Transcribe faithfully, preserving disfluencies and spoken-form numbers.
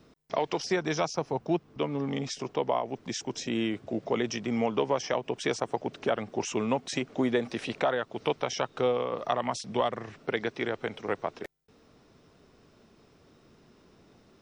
Autopsia deja s-a făcut, domnul ministru Toba a avut discuții cu colegii din Moldova și autopsia s-a făcut chiar în cursul nopții, cu identificarea cu tot, așa că a rămas doar pregătirea pentru repatriere.